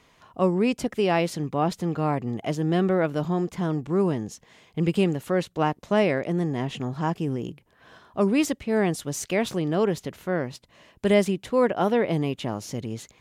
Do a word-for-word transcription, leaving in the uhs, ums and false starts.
O'Ree took the ice in Boston Garden as a member of the hometown Bruins and became the first black player in the National Hockey League. O'Ree's appearance was scarcely noticed at first, but as he toured other N H L cities,